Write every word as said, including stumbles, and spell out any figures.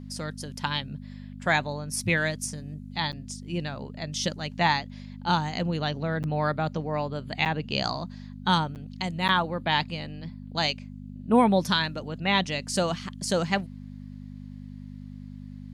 sorts of time travel and spirits and, and you know, and shit like that. Uh, and we, like, learned more about the world of Abigail. Um, and now we're back in, like, normal time, but with magic. So, so have